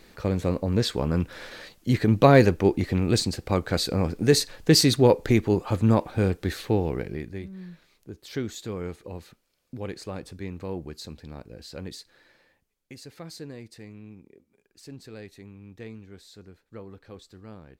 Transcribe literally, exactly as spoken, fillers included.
Collins on, on this one. And you can buy the book, you can listen to podcasts. Oh, this this is what people have not heard before, really. The mm. the true story of, of what it's like to be involved with something like this. And it's it's a fascinating, scintillating, dangerous sort of roller coaster ride.